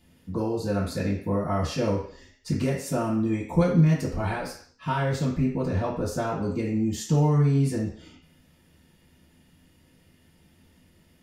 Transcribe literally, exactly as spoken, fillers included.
goals that I'm setting for our show, to get some new equipment, to perhaps hire some people to help us out with getting new stories and